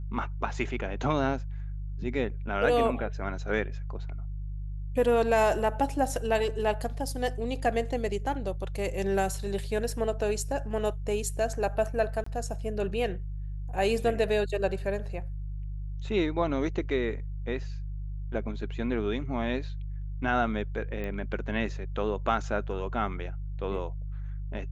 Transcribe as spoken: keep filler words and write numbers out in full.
más pacífica de todas. Así que la verdad que Pero, nunca se van a saber esas cosas, ¿no? pero la, la paz la, la- la alcanzas una- únicamente meditando, porque en las religiones monoteísta- monoteístas la paz la alcanzas haciendo el bien. Ahí es Sí. donde veo yo la diferencia. Sí, bueno, viste que es la concepción del budismo es nada me, per- eh, me pertenece, todo pasa, todo cambia, Mm. todo